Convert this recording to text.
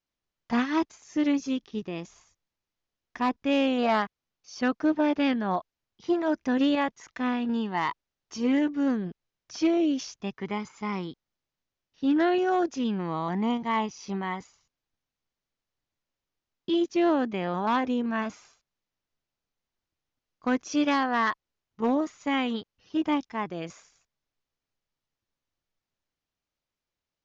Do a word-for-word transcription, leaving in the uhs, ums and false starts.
多発する時期です。家庭や職場での火の取り扱いには十分注意してください。火の用心をお願いします。以上で終わります。こちらは防災日高です。